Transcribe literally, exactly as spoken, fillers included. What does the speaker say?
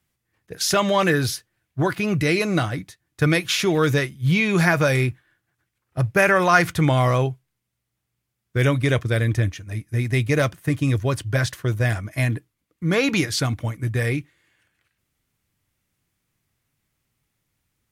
that someone is working day and night to make sure that you have a, a better life tomorrow, they don't get up with that intention. They, they, they get up thinking of what's best for them. And maybe at some point in the day,